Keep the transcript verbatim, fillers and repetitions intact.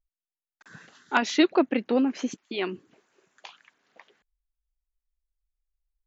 Ошибка притонов систем